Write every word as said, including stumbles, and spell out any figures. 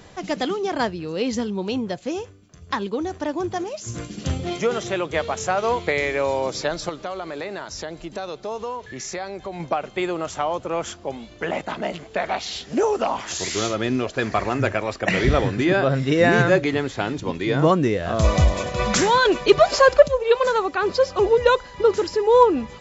A Catalunya Ràdio és el moment de fer alguna pregunta més? Yo no sé lo que ha pasado, pero se han soltado la melena, se han quitado todo y se han compartido unos a otros completamente desnudos. Afortunadament no estem parlant de Carles Capdevila, bon dia. Bon dia. Ni de Guillem Sans, bon dia. Bon dia. Oh. Joan, he pensat que podríem anar de vacances a algun lloc del tercer món.